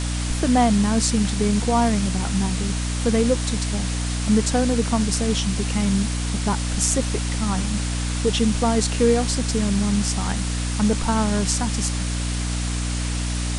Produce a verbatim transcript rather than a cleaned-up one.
The men now seemed to be inquiring about Maggie, for they looked at her, and the tone of the conversation became of that pacific kind which implies curiosity on one side and the power of satisfaction.